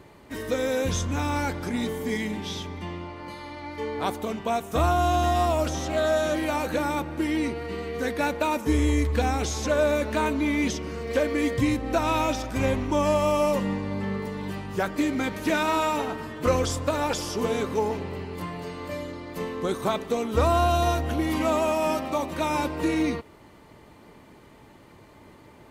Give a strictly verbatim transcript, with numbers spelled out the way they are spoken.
Θες να κρυθείς, αυτόν παθώσε η αγάπη, δεν καταδίκασε κανείς και μην κοιτάς γκρεμό, γιατί με πια μπροστά σου εγώ που έχω απ' το ολόκληρο το κάτι